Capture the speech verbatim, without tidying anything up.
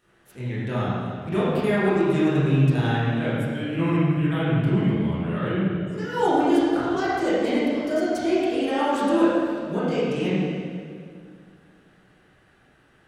and you're done. You don't care what you do in the meantime. Yeah, it's, you don't. You're not even doing the laundry, are you? No, we just collect it, and it doesn't take eight hours to do it. One day, Dan.